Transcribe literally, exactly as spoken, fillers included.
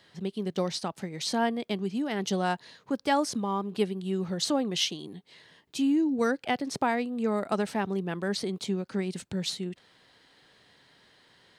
making the doorstop for your son, and with you, Angela, with Del's mom giving you her sewing machine. Do you work at inspiring your other family members into a creative pursuit?